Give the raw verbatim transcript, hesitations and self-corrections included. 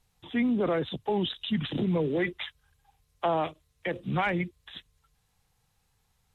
thing that I suppose keeps him awake uh, at night